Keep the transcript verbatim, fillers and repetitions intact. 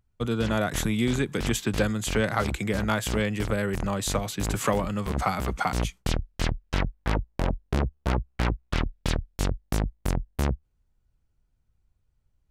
other than I'd actually use it, but just to demonstrate how you can get a nice range of varied noise sources to throw at another part of a patch.